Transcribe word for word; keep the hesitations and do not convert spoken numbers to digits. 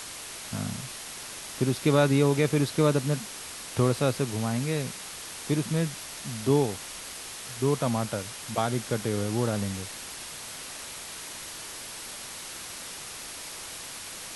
हाँ, फिर उसके बाद ये हो गया, फिर उसके बाद अपने थोड़ा सा ऐसे घुमाएंगे, फिर उसमें दो दो टमाटर बारीक कटे हुए वो डालेंगे।